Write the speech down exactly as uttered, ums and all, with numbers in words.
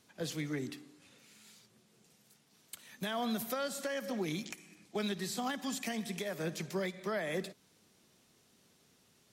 as we read. Now, on the first day of the week, when the disciples came together to break bread,